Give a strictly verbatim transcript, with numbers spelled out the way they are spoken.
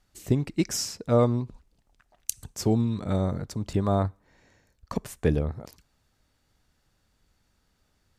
ThinkX ähm, zum, äh, zum Thema Kopfbälle.